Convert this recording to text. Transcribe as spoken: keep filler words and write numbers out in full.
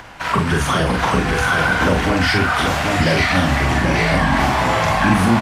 Comme de frères en creux, de frères en leur point de chute, la jungle, la jungle.